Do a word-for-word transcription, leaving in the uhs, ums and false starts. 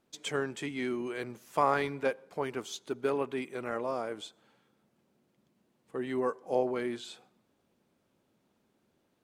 turn to you and find that point of stability in our lives, for you are always